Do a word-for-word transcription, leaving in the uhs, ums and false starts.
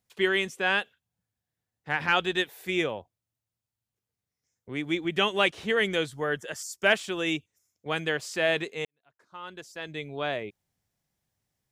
experience that? How, how did it feel? We, we, we don't like hearing those words, especially when they're said in a condescending way.